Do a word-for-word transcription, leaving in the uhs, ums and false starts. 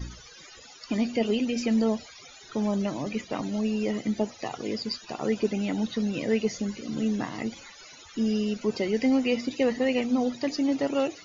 en este reel diciendo como no, que estaba muy impactado y asustado y que tenía mucho miedo y que se sentía muy mal. Y pucha, yo tengo que decir que a pesar de que a mí me gusta el cine de terror,